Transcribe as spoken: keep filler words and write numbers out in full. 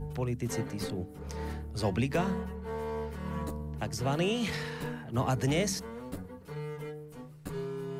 politici tí sú z obliga, takzvaný. No a dnes